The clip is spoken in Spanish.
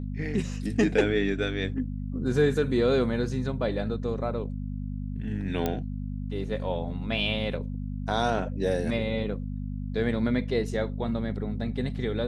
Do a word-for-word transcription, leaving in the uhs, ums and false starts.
Yo también, yo también. ¿No se ha visto el video de Homero Simpson bailando todo raro? No. Que dice, Homero. Ah, ya, ya. Homero. Entonces, mira, un meme que decía, cuando me preguntan quién escribió la